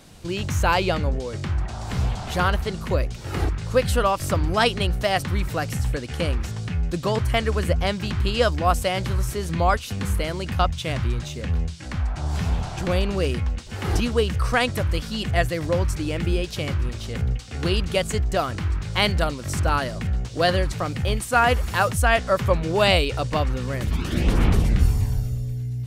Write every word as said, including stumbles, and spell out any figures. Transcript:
League Cy Young Award. Jonathan Quick. Quick showed off some lightning-fast reflexes for the Kings. The goaltender was the M V P of Los Angeles' march to the Stanley Cup Championship. Dwayne Wade. D-Wade cranked up the heat as they rolled to the N B A Championship. Wade gets it done, and done with style, whether it's from inside, outside, or from way above the rim.